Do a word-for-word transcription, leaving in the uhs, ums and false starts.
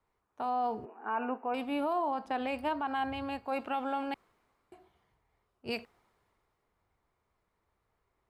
तो आलू कोई भी हो वो चलेगा, बनाने में कोई प्रॉब्लम नहीं। एक